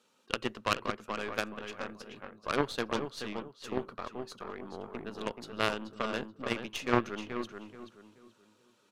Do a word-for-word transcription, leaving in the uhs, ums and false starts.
I did the bike ride for November charity, but I also want to talk about my story more. I think there's a lot to learn from it. Maybe children